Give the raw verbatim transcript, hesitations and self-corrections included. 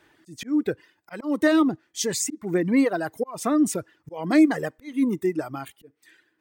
À long terme, ceci pouvait nuire à la croissance, voire même à la pérennité de la marque.